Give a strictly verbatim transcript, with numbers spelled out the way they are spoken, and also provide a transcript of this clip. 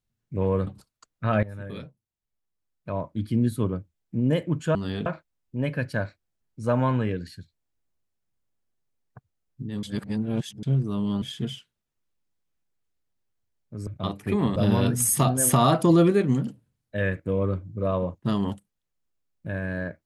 Doğru. Aynen öyle. Süper. Tamam. İkinci soru. Ne uçar Anlayın. ne kaçar. Zamanla yarışır. Ne uğraştır zaman aşır. Zaman, Atkı peki mı? Ee, zamanla ilgili sa- ne var? saat olabilir mi? Evet doğru. Bravo. Tamam. Ee,